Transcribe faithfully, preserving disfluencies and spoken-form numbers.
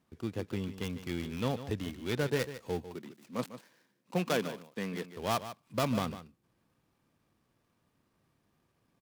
副客員研究員のテリー上田でお送りします。今回の出演ゲストはバンバン